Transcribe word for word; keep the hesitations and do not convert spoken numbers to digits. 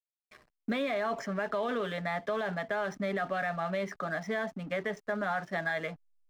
Meie jaoks on väga oluline, et oleme taas nelja parema meeskonna seas ning edestame Arsenali.